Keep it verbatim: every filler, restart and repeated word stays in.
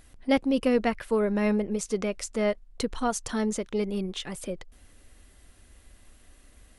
"Let me go back for a moment, Mister Dexter, to past times at Gleninch," I said.